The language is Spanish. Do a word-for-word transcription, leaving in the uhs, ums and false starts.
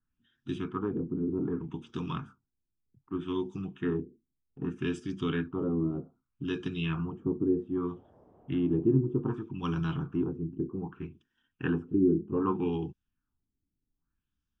De cierta manera puedes leer un poquito más. Incluso como que este escritor Héctor Abad le tenía mucho aprecio y le tiene mucho aprecio como a la narrativa, siempre como que él escribió el prólogo